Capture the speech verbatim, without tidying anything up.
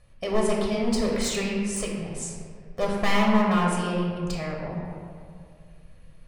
It was akin to extreme sickness, though far more nauseating and terrible.